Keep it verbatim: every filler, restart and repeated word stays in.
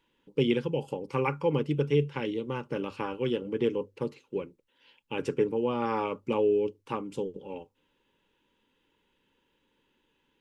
ปีแล้วเขาบอกของทะลักเข้ามาที่ประเทศไทยเยอะมากแต่ราคาก็ยังไม่ได้ลดเท่าที่ควรอาจจะเป็นเพราะว่าเราทำส่งออก